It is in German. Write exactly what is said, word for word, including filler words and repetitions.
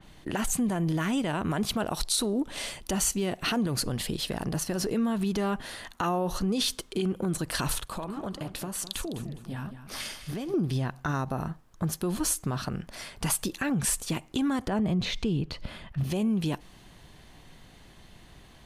lassen dann leider manchmal auch zu, dass wir handlungsunfähig werden, dass wir also immer wieder auch nicht in unsere Kraft kommen und etwas tun. Ja? Wenn wir aber uns bewusst machen, dass die Angst ja immer dann entsteht, wenn wir